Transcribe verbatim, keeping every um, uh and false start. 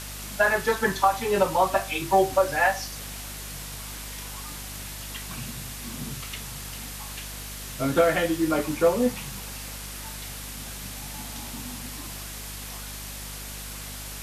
that have just been touching in the month of April possessed? I'm sorry, I handed you my controller?